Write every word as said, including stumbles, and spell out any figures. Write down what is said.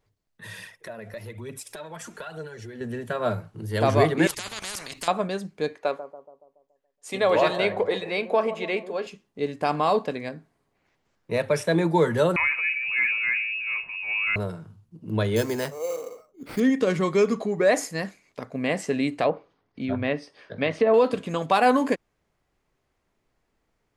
Cara, carregou e disse que tava machucado, né? O joelho dele tava. É o Tava, joelho e mesmo? tava mesmo, e tava mesmo, pior que tava. Sim, Que né, hoje dó, ele nem, co- cara. ele nem corre direito hoje. Ele tá mal, tá ligado? É, parece que tá meio gordão, né? Na- No Miami, né? Sim, tá jogando com o Messi, né? Tá com o Messi ali e tal. E o Tá. Messi. Messi é outro que não para nunca.